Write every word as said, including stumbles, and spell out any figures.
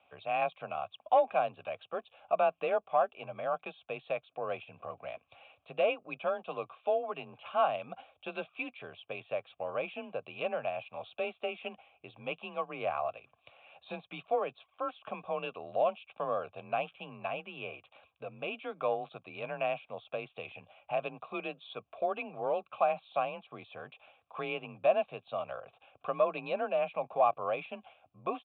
astronauts, all kinds of experts about their part in America's space exploration program. Today, we turn to look forward in time to the future space exploration that the International Space Station is making a reality. Since before its first component launched from Earth in nineteen ninety-eight, the major goals of the International Space Station have included supporting world-class science research, creating benefits on Earth, promoting international cooperation, boosting